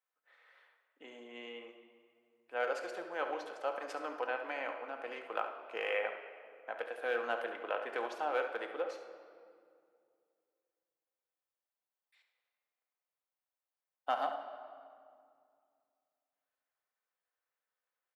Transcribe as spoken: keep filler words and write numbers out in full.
Y la verdad es que estoy muy a gusto. Estaba pensando en ponerme una película, que me apetece ver una película. ¿A ti te gusta ver películas? Ajá.